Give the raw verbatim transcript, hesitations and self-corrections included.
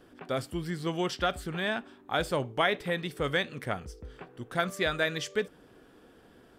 dass du sie sowohl stationär als auch beidhändig verwenden kannst. Du kannst sie an deine Spitze